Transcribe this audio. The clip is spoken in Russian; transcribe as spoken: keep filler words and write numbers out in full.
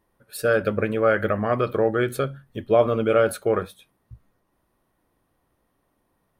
Вся эта броневая громада трогается и плавно набирает скорость.